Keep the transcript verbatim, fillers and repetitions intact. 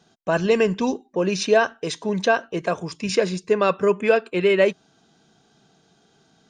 Parlementu, polizia, hezkuntza eta justizia sistema propioak ere eraiki zituen.